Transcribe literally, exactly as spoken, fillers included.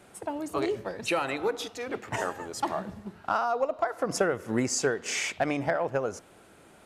It's always okay. me first. Johnny, what did you do to prepare for this part? uh, well, apart from sort of research, I mean, Harold Hill is